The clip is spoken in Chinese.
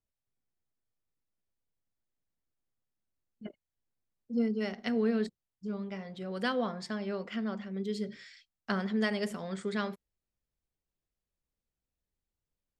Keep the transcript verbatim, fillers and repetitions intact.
对对，哎，我有这种感觉。我在网上也有看到他们，就是，嗯，他们在那个小红书上